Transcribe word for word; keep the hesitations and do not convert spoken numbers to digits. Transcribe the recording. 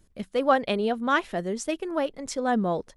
If they want any of my feathers, they can wait until I molt.